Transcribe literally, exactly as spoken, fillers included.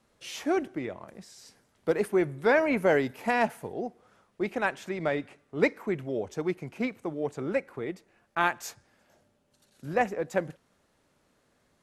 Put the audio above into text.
should be ice, but if we're very, very careful, we can actually make liquid water. We can keep the water liquid at a temperature